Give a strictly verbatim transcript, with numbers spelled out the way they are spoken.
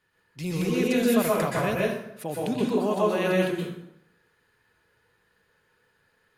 Die liefde foar it kabaret falt dúdlik ôf te lêzen út.